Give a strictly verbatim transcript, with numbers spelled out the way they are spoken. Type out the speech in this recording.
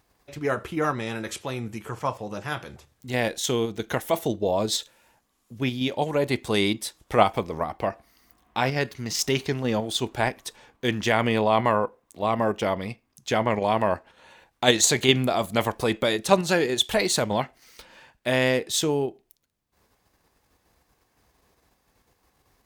to be our P R man and explain the kerfuffle that happened. Yeah, so the kerfuffle was, we already played Parappa the Rapper. I had mistakenly also picked Unjammy Lammer, Lammer Jammy, Jammer Lammer. It's a game that I've never played, but it turns out it's pretty similar. Uh, so...